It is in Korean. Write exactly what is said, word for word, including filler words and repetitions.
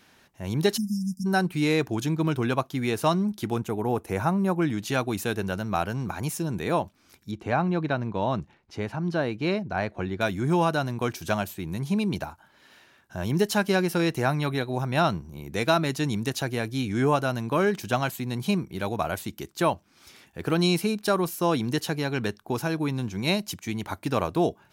임대차 계약이 끝난 뒤에 보증금을 돌려받기 위해선 기본적으로 대항력을 유지하고 있어야 된다는 말은 많이 쓰는데요. 이 대항력이라는 건 제삼자에게 나의 권리가 유효하다는 걸 주장할 수 있는 힘입니다. 임대차 계약에서의 대항력이라고 하면 내가 맺은 임대차 계약이 유효하다는 걸 주장할 수 있는 힘이라고 말할 수 있겠죠. 그러니 세입자로서 임대차 계약을 맺고 살고 있는 중에 집주인이 바뀌더라도